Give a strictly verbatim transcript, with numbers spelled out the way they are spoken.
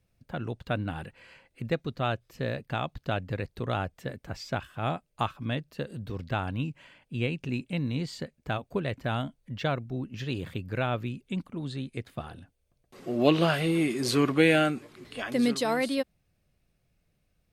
tal-lub tan-nar. Id-deputat kap tad-Diretturat tas-Saħħa Ahmed Durdani jgħid li n-nies ta' kull età ġarbu ġrieħi gravi inklużi it-tfal. The majority of